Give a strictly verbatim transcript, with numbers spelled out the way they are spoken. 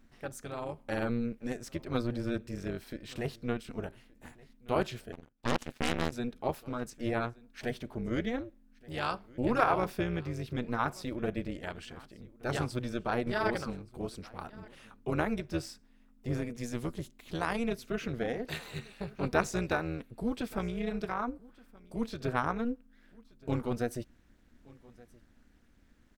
Ganz genau. Ähm, ne, es gibt immer so diese, diese f- schlechten deutschen oder äh, deutsche Filme. Deutsche Filme sind oftmals eher schlechte Komödien. Ja. Oder genau. aber Filme, die sich mit Nazi oder D D R beschäftigen. Das ja. sind so diese beiden ja, großen, genau. großen Sparten. Und dann gibt es diese, diese wirklich kleine Zwischenwelt. Und das sind dann gute Familiendramen, gute Dramen und grundsätzlich